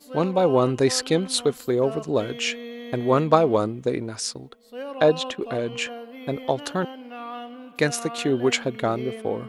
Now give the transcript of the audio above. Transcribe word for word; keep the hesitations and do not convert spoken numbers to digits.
One by one they skimmed swiftly over the ledge, and one by one they nestled, edge to edge, and alternate against the cube which had gone before.